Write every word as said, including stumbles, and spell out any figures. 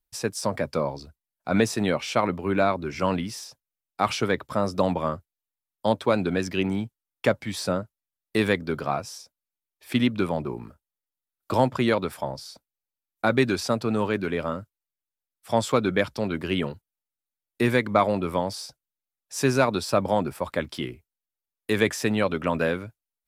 sept cent quatorze, à Messeigneurs Charles Brulard de Genlis, archevêque prince d'Embrun, Antoine de Mesgrigny, capucin, évêque de Grasse, Philippe de Vendôme, grand prieur de France, abbé de Saint-Honoré de Lérins, François de Berton de Grillon, évêque baron de Vence, César de Sabran de Forcalquier, évêque seigneur de Glandève,